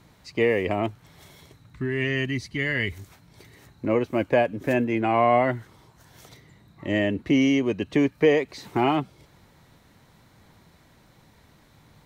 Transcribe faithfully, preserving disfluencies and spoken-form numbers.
Scary, huh? Pretty scary. Notice my patent pending R and P with the toothpicks, huh?